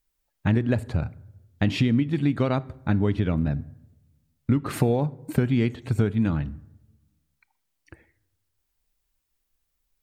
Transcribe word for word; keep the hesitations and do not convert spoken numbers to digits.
And it left her, and she immediately got up and waited on them. Luke four, thirty-eight to thirty-nine.